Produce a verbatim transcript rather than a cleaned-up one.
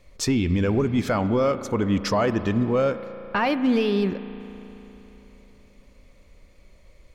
team? You know, what have you found works? What have you tried that didn't work? I believe